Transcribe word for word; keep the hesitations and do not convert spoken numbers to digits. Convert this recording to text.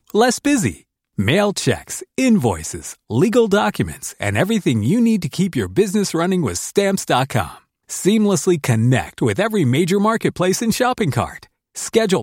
less busy. Mail checks, invoices, legal documents, and everything you need to keep your business running with Stamps dot com. Seamlessly connect with every major marketplace and shopping cart. Schedule